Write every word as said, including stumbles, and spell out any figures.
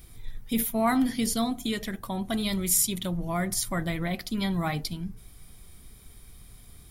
He formed his own theatre company and received awards for directing and writing.